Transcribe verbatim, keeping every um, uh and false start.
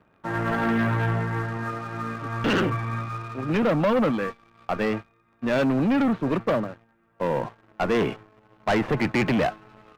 ഉണ്ണിയുടെ അമ്മാവനല്ലേ? അതെ, ഞാൻ ഉണ്ണിയുടെ ഒരു സുഹൃത്താണ്. ഓ അതെ, പൈസ കിട്ടിയിട്ടില്ല.